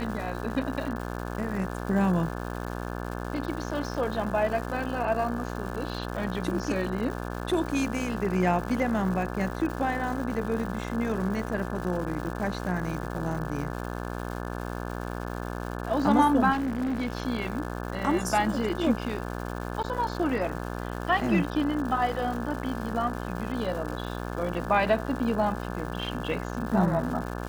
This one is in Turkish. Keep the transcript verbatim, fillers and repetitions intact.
geldi. Evet, bravo. Peki bir soru soracağım. Bayraklarla aran nasıldır? Önce bunu Çok iyi, söyleyeyim. çok iyi değildir ya. Bilemem bak. Yani Türk bayrağını bile böyle düşünüyorum. Ne tarafa doğruydu, kaç taneydi falan diye. O Ama zaman son. ben bunu geçeyim. Ee, Ama Bence sor, sor. çünkü o zaman soruyorum. Hangi Evet. ülkenin bayrağında bir yılan figürü yer alır? Böyle bayrakta bir yılan figürü düşüneceksin, tamam Hmm. mı?